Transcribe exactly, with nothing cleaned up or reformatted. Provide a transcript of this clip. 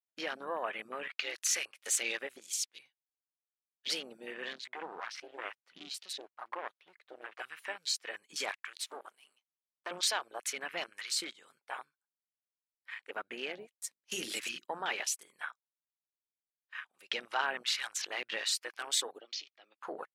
Januarimörkret sänkte sig över Visby. Ringmurens gråa silhuett lystes upp av gatlyktorna utanför fönstren i Gertruds våning, där hon samlat sina vänner i syjuntan. Det var Berit, Hillevi och Maja-Stina. Hon fick en varm känsla i bröstet när hon såg dem sitta med Porter